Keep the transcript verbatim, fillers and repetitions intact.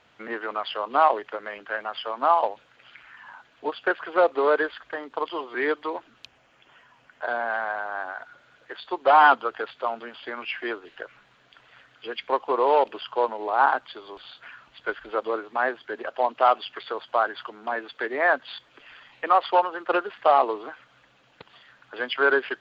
nível nacional e também internacional, os pesquisadores que têm produzido, é, estudado a questão do ensino de física. A gente procurou, buscou no Lattes os, os pesquisadores mais apontados por seus pares como mais experientes, e nós fomos entrevistá-los, né? A gente verificou